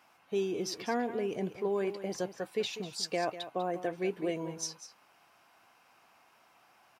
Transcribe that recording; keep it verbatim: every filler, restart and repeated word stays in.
He is currently employed as a professional scout by the Red Wings.